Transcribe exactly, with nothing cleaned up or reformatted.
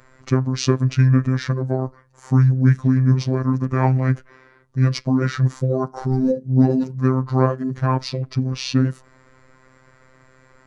September seventeenth edition of our free weekly newsletter, The Downlink. The inspiration for crew rode their Dragon capsule to a safe